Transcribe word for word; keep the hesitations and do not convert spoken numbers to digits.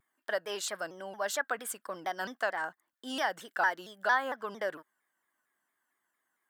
ಪ್ರದೇಶವನ್ನು ವಶಪಡಿಸಿಕೊಂಡ ನಂತರ ಈ ಅಧಿಕಾರಿ ಗಾಯಗೊಂಡರು.